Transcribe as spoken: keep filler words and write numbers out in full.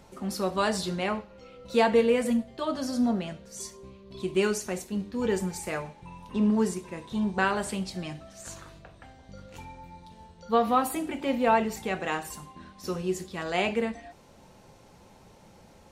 com sua voz de mel, que há beleza em todos os momentos, que Deus faz pinturas no céu e música que embala sentimentos. Vovó sempre teve olhos que abraçam, sorriso que alegra,